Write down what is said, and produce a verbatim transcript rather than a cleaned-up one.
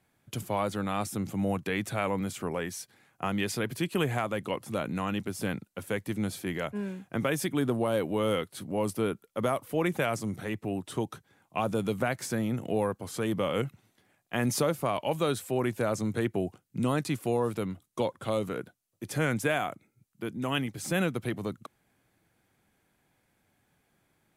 to Pfizer and asked them for more detail on this release um, yesterday, particularly how they got to that ninety percent effectiveness figure. Mm. And basically the way it worked was that about forty thousand people took either the vaccine or a placebo. And so far, of those forty thousand people, ninety-four of them got COVID. It turns out that ninety percent of the people that